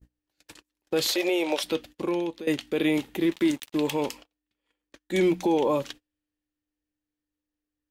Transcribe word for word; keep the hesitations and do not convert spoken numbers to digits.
tai sinimustat Pro Taperin gripit tuohon Kymco